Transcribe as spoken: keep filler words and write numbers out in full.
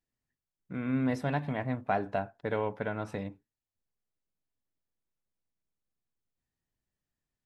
Mm, me suena que me hacen falta, pero, pero no sé.